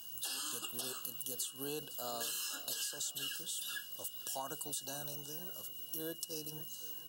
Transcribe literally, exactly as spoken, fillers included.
Get rid, it gets rid of excess mucus, of particles down in there, of irritating